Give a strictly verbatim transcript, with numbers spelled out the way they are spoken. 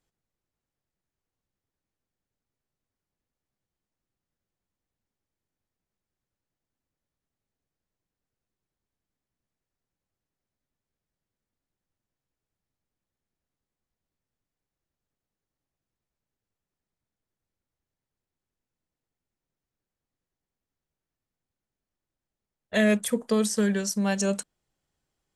Evet, çok doğru söylüyorsun bence de.